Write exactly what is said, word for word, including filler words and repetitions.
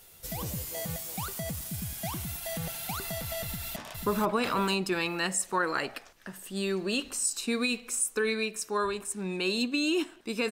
We're probably only doing this for like a few weeks, two weeks, three weeks, four weeks, maybe, because